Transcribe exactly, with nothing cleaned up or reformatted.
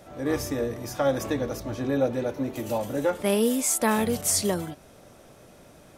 Res je izhajalo iz tega, da smo želela delati nekaj dobrega. They started slowly.